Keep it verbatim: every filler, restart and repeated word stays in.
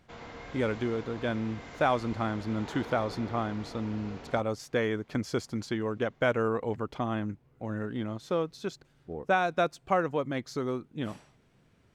you got to do it again a thousand times and then two thousand times, and it's got to stay the consistency or get better over time, or you know. So it's just that that's part of what makes a you know